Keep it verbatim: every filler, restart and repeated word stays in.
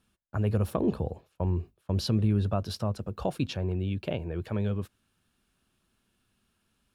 and they got a phone call from, from somebody who was about to start up a coffee chain in the U K, and they were coming over